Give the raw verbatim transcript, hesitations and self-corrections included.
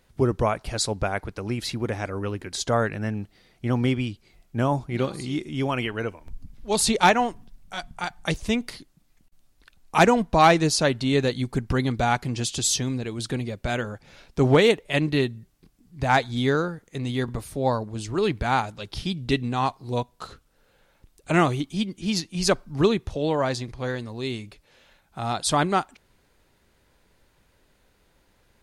would have brought Kessel back with the Leafs, he would have had a really good start. And then, you know, maybe, no, you don't, you, you want to get rid of him. Well, see, I don't, I, I, I think, I don't buy this idea that you could bring him back and just assume that it was going to get better. The way it ended that year and the year before was really bad. Like, he did not look, I don't know, he, he he's he's a really polarizing player in the league. Uh, so I'm not,